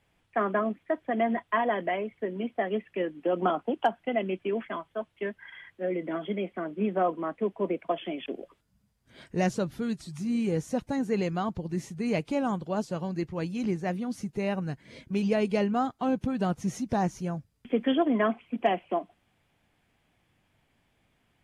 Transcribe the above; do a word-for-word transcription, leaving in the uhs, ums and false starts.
tendance cette semaine à la baisse, mais ça risque d'augmenter parce que la météo fait en sorte que euh, le danger d'incendie va augmenter au cours des prochains jours. La SOPFEU étudie certains éléments pour décider à quel endroit seront déployés les avions citernes, mais il y a également un peu d'anticipation. C'est toujours une anticipation.